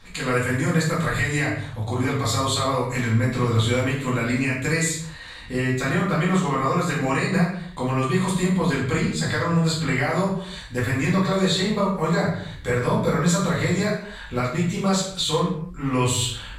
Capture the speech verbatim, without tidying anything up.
que la defendió en esta tragedia ocurrida el pasado sábado en el metro de la Ciudad de México, la línea tres. Eh, salieron también los gobernadores de Morena, como en los viejos tiempos del P R I, sacaron un desplegado defendiendo a Claudia Sheinbaum. Oiga, perdón, pero en esa tragedia las víctimas son los